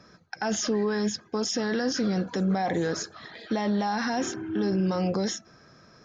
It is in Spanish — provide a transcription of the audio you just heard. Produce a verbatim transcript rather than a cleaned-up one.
A su vez posee los siguientes barrios: Las Lajas, Los Mangos.